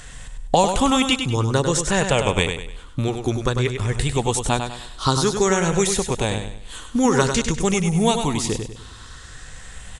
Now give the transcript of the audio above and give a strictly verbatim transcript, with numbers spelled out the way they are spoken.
অৰ্থনৈতিক মন্দাৱস্থা এটাৰ বাবে মোৰ কোম্পানীৰ আৰ্থিক অৱস্থাক সাজু কৰাৰ আৱশ্যকতাই মোৰ ৰাতি টোপনি নোহোৱা কৰিছে।